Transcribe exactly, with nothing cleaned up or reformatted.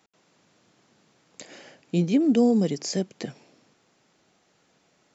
едим дома рецепты